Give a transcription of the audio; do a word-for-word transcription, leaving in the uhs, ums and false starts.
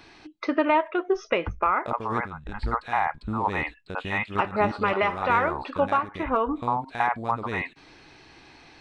To the left of the spacebar. Upper ribbon, insert tab, two of eight. I press my left arrow to go back to home. Home, tab one of eight.